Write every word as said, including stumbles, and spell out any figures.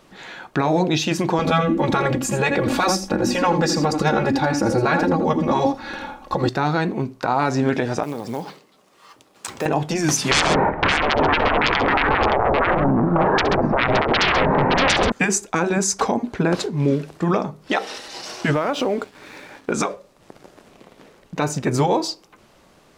Blaurock nicht schießen konnte und dann gibt es ein Leck im Fass, dann ist hier noch ein bisschen was drin an Details, also Leiter nach unten auch, komme ich da rein und da sehen wir gleich was anderes noch. Denn auch dieses hier ist alles komplett modular. Ja, Überraschung. So, das sieht jetzt so aus.